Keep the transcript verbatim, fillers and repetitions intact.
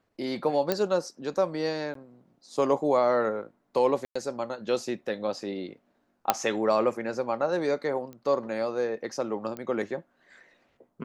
Y como mencionas, yo también suelo jugar todos los fines de semana. Yo sí tengo así asegurado los fines de semana debido a que es un torneo de exalumnos de mi colegio.